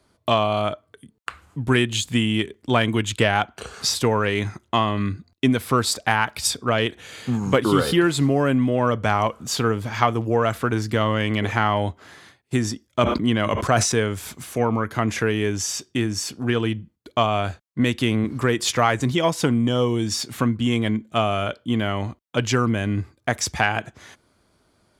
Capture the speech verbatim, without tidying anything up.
uh, bridge the language gap story um, in the first act, right? But he right. hears more and more about sort of how the war effort is going and how his, uh, you know, oppressive former country is is really uh, making great strides. And he also knows from being an, uh, you know, a German expat